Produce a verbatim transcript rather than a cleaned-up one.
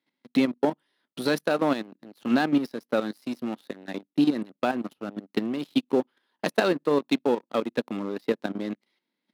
tiempo, pues ha estado en, en tsunamis, ha estado en sismos en Haití, en Nepal, no solamente en México, ha estado en todo tipo, ahorita como lo decía también